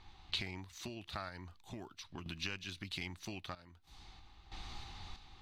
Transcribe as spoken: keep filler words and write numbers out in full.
came full-time courts, where the judges became full-time